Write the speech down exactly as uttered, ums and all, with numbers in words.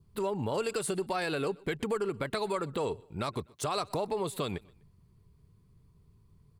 ప్రభుత్వం మౌలిక సదుపాయాలలో పెట్టుబడులు పెట్టకపోవడంతో నాకు చాలా కోపమొస్తోంది.